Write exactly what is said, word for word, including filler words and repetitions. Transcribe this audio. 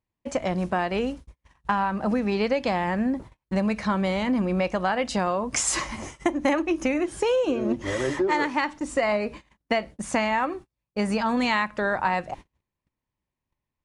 to anybody. Um, and we read it again, and then we come in and we make a lot of jokes, and then we do the scene. And, do and I have to say that Sam is the only actor I've